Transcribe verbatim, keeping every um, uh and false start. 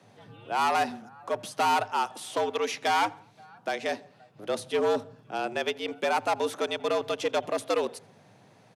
Dále Copstar a Soudružka, takže v dostihu nevidím Pirata, Bus, koně budou točit do prostoru.